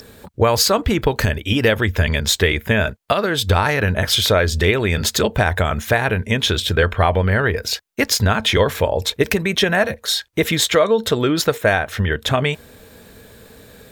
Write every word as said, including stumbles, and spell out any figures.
While some people can eat everything and stay thin, others diet and exercise daily and still pack on fat and inches to their problem areas. It's not your fault. It can be genetics. If you struggle to lose the fat from your tummy,